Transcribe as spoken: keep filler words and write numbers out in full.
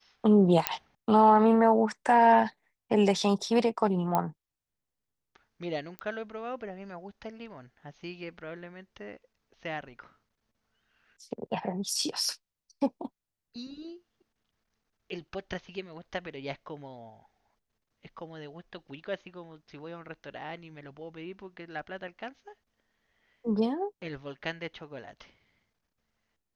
Ya. No, a mí me gusta el de jengibre con limón. Mira, nunca lo he probado, pero a mí me gusta el limón, así que probablemente sea rico. Sí, es delicioso. Y el postre sí que me gusta, pero ya es como es como de gusto cuico, así como si voy a un restaurante y me lo puedo pedir porque la plata alcanza. ¿Ya? El volcán de chocolate.